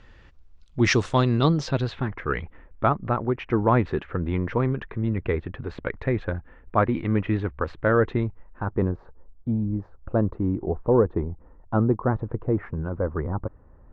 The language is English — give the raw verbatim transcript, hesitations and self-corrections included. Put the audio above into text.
We shall find none satisfactory but that which derives it from the enjoyment communicated to the spectator by the images of prosperity, happiness, ease, plenty, authority, and the gratification of every appetite.